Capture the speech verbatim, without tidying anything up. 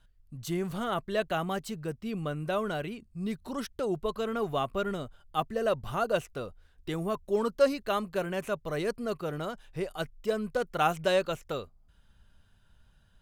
जेव्हा आपल्या कामाची गती मंदावणारी निकृष्ट उपकरणं वापरणं आपल्याला भाग असतं, तेव्हा कोणतंही काम करण्याचा प्रयत्न करणं हे अत्यंत त्रासदायक असतं.